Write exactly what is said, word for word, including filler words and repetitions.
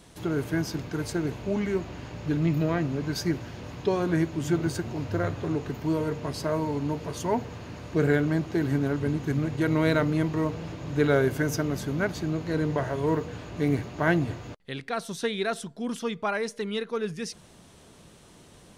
de Defensa el trece de julio del mismo año, es decir, toda la ejecución de ese contrato, lo que pudo haber pasado no pasó, pues realmente el general Benítez no, ya no era miembro de la Defensa Nacional, sino que era embajador en España. El caso seguirá su curso y para este miércoles diez